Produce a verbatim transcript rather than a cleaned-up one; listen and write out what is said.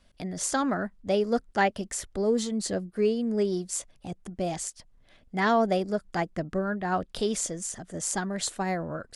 In the summer, they looked like explosions of green leaves at the best. Now they looked like the burned-out cases of the summer's fireworks.